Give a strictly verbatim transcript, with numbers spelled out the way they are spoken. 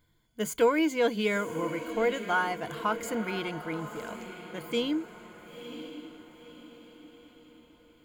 The stories you'll hear were recorded live at Hawks and Reed in Greenfield. The theme?